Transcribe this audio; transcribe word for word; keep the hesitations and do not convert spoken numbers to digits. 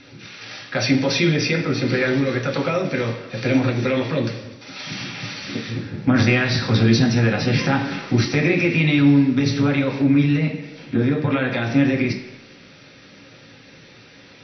Casi imposible siempre, siempre hay alguno que está tocado, pero esperemos recuperarlos pronto. Buenos días, José Luis Sánchez de La Sexta. ¿Usted cree que tiene un vestuario humilde? Lo digo por las declaraciones de Cristiano.